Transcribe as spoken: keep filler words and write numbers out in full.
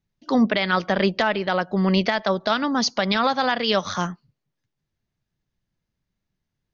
Comprèn el territori de la Comunitat Autònoma Espanyola de La Rioja.